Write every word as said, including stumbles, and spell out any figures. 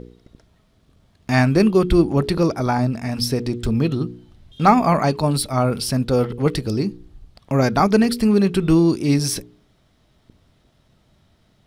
and then go to vertical align and set it to middle. Now our icons are centered vertically. Alright, now the next thing we need to do is